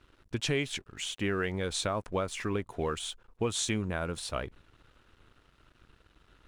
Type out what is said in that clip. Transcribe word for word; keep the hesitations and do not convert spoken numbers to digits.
The chaser, steering a southwesterly course, was soon out of sight.